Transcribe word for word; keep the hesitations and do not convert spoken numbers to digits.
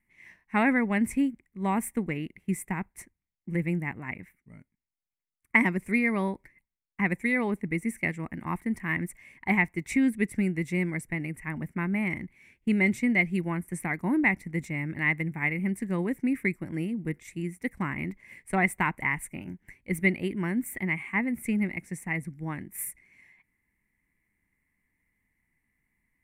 However, once he lost the weight, he stopped living that life. Right. I have a three-year-old. I have a three-year-old with a busy schedule, and oftentimes I have to choose between the gym or spending time with my man. He mentioned that he wants to start going back to the gym, and I've invited him to go with me frequently, which he's declined, so I stopped asking. It's been eight months, and I haven't seen him exercise once.